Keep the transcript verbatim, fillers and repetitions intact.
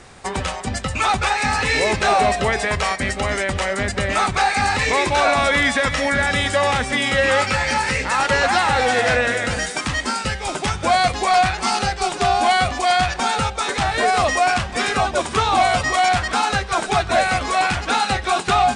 Como fuerte, mami, mueve, muévete. Como lo dice fulanito, así es. A verdad,